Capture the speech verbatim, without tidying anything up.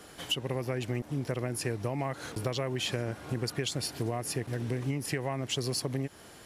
Przeprowadzaliśmy interwencje w domach. Zdarzały się niebezpieczne sytuacje, jakby inicjowane przez osoby nie